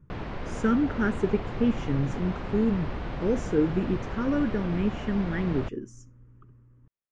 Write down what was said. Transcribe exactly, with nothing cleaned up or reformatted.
Some classifications include also the Italo-Dalmatian languages.